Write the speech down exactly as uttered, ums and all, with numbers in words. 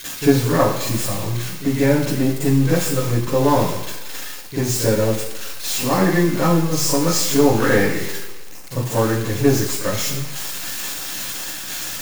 His route, he found, began to be indefinitely prolonged, instead of sliding down the celestial ray, according to his expression.